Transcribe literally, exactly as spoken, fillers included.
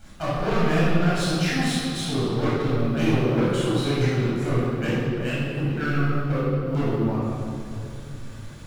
A poor man in Massachusetts who worked in the naval works was injured in throwing big men, a little one.